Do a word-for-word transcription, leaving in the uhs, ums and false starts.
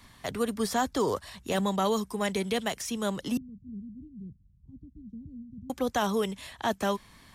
dua ribu satu yang membawa hukuman denda maksimum lima puluh ribu ringgit atau penjara hingga dua puluh tahun atau